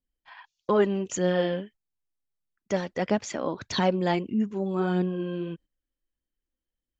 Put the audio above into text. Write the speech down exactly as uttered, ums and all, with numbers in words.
Und äh, da, da gab es ja auch Timeline-Übungen